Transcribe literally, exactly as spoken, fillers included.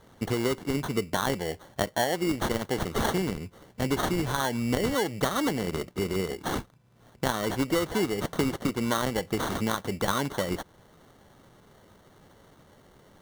to look into the Bible at all the examples of sinning and to see how male-dominated it is. Now, as we go through this, please keep in mind that this is not to downplay